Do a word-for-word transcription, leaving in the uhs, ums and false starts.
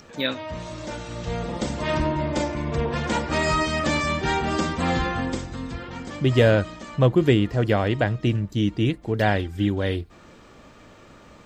Yep. Bây giờ, mời quý vị theo dõi bản tin chi tiết của đài vê o a.